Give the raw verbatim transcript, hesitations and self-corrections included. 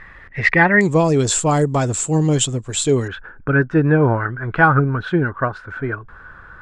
A scattering volley was fired by the foremost of the pursuers, but it did no harm, and Calhoun was soon across the field.